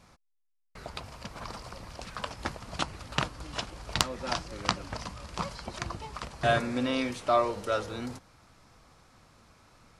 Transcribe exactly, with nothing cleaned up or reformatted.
Um, my name is Darryl Breslin.